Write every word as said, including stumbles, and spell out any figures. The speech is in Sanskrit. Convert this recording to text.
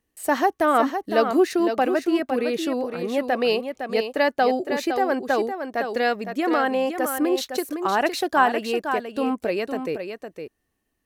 सः तां लघुषु पर्वतीयपुरेषु अन्यतमे, यत्र तौ उषितवन्तौ तत्र विद्यमाने कस्मिँश्चित् आरक्षकालये त्यक्तुं प्रयतते।